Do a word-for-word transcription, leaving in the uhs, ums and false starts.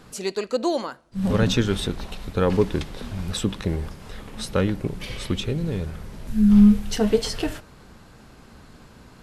Или только дома. Врачи же все-таки тут работают сутками. Устают, ну, случайно, наверное. Ну, человеческий